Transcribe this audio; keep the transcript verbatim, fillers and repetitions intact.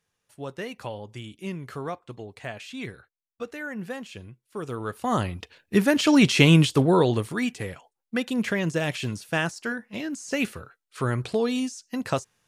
what they called the incorruptible cashier. But their invention, further refined, eventually changed the world of retail, making transactions faster and safer for employees and customers.